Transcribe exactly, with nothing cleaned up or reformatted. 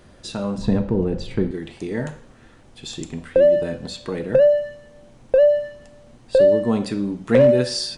Sound sample that's triggered here, just so you can preview that in Spriter. So we're going to bring this